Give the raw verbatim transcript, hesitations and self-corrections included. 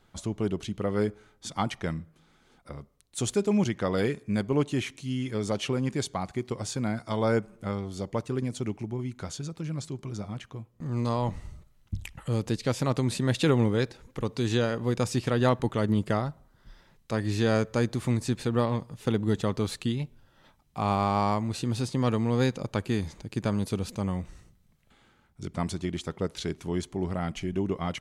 nastoupili do přípravy s Ačkem. Co jste tomu říkali? Nebylo těžký začlenit je zpátky, to asi ne, ale zaplatili něco do klubové kasy za to, že nastoupili za Ačko? No, teďka se na to musíme ještě domluvit, protože Vojta Sichra dělal pokladníka, takže tady tu funkci přebral Filip Gočaltovský a musíme se s nima domluvit a taky, taky tam něco dostanou. Zeptám se tě, když takhle tři tvoji spoluhráči jdou do Ačka,